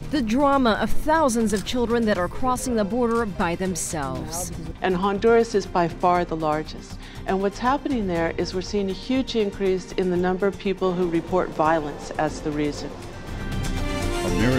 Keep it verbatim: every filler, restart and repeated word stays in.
The drama of thousands of children that are crossing the border by themselves. And Honduras is by far the largest. And what's happening there is we're seeing a huge increase in the number of people who report violence as the reason.